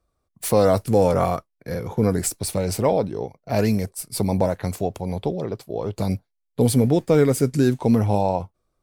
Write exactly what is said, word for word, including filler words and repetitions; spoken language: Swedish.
för att vara eh, journalist på Sveriges Radio är inget som man bara kan få på något år eller två, utan de som har bott där hela sitt liv kommer ha